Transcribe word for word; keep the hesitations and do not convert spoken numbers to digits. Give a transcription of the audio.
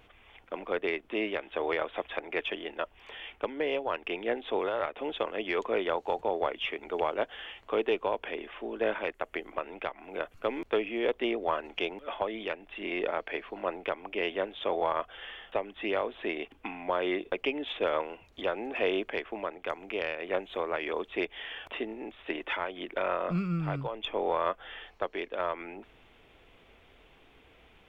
咁佢哋啲人就會有濕疹嘅出現啦。咁咩環境因素呢？嗱，通常咧，如果佢哋有嗰個遺傳嘅話呢，佢哋個皮膚呢係特別敏感嘅。咁對於一啲環境可以引致啊皮膚敏感嘅因素啊，甚至有時唔係經常引起皮膚敏感嘅因素，例如好似天時太熱啊、太乾燥啊，特別嗯。